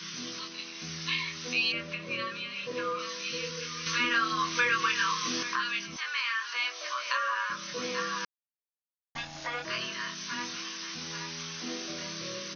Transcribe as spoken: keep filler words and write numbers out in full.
Sí, es que sí da miedito. Pero, pero bueno, a ver si se me hace puta, puta. Paracaídas.